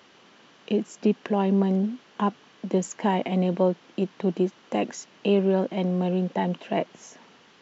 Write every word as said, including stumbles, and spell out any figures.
Its deployment up the sky enabled it to detect aerial and maritime threats.